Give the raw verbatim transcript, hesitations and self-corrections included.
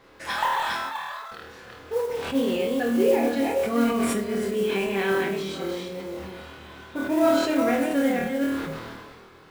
Okay, lovely, are just going to just be hanging out and shit. We're pretty much getting ready for the